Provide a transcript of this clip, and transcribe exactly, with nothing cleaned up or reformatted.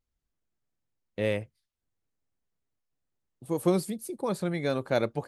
É. Foi, foi uns vinte e cinco anos, se não me engano, cara.